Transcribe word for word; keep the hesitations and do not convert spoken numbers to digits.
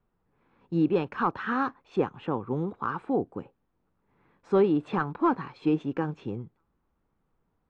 以便靠它享受荣华富贵，所以强迫他学习钢琴。